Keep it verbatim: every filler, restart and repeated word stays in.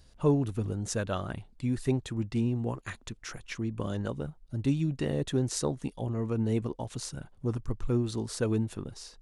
"Hold, villain," said I, "do you think to redeem one act of treachery by another? And do you dare to insult the honour of a naval officer with a proposal so infamous?